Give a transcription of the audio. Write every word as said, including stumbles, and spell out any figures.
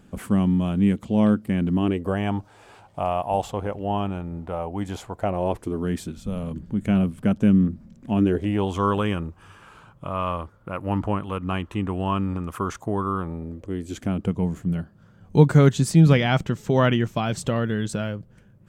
from uh, Nia Clark and Imani Graham. Uh, also hit one, and uh, we just were kind of off to the races. Uh, we kind of got them on their heels early, and uh, at one point led nineteen to one in the first quarter, and we just kind of took over from there. Well, Coach, it seems like after four out of your five starters, uh,